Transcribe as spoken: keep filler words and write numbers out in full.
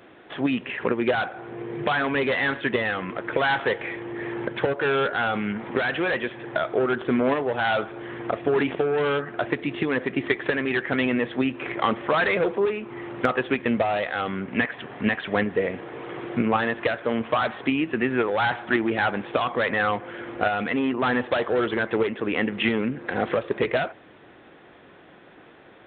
This week, what do we got? Biomega Amsterdam, a classic. A Torker um, graduate. I just uh, ordered some more. We'll have a forty-four, a fifty-two, and a fifty-six centimeter coming in this week on Friday, hopefully. If not this week, then by um, next next Wednesday. And Linus Gaston five speeds. So these are the last three we have in stock right now. Um, any Linus bike orders are going to have to wait until the end of June uh, for us to pick up.